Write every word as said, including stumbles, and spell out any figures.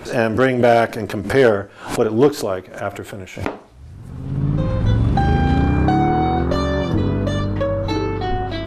and bring back and compare what it looks like after finishing.